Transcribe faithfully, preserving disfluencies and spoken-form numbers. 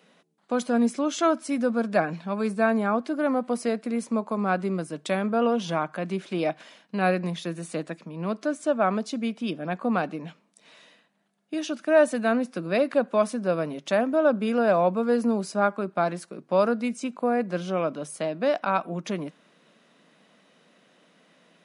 Poštovani slušaoci, dobar dan. Ovo izdanje Autograma posvetili smo komadima za čembalo Žaka Diflija. Narednih šezdesetak minuta sa vama će biti Ivana Komadina. Još od kraja sedamnaestog veka posjedovanje čembala bilo je obavezno u svakoj parijskoj porodici koja je držala do sebe, a učenje